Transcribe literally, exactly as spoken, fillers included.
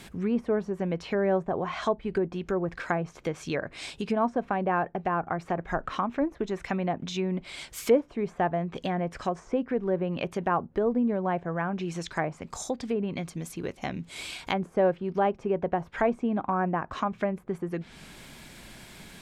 resources and materials that will help you go deeper with Christ this year. You can also find out about our Set Apart Conference, which is coming up June fifth through seventh, and it's called Sacred Living. It's about building your life around Jesus Christ and cultivating intimacy with him. And so if you'd like to get the best pricing on that conference, this is a